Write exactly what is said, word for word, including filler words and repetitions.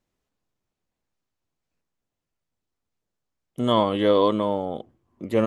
No, yo no, yo no